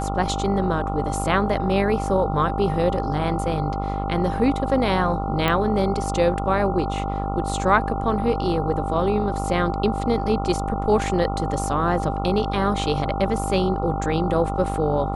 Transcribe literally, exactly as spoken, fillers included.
splashed in the mud with a sound that Mary thought might be heard at Land's End, and the hoot of an owl, now and then disturbed by a witch, would strike upon her ear with a volume of sound infinitely disproportionate to the size of any owl she had ever seen or dreamed of before.